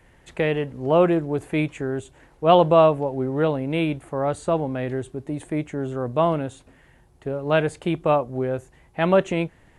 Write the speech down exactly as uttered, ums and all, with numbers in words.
Loaded with features well above what we really need for us sublimators, but these features are a bonus to let us keep up with how much ink